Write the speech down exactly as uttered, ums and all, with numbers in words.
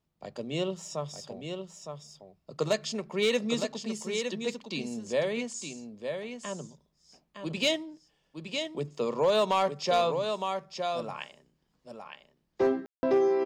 by Camille Sasson. A collection of creative musical pieces creative depicting various, various animals. animals. We begin. We begin with the Royal March of the Royal March of the Lion. The Lion.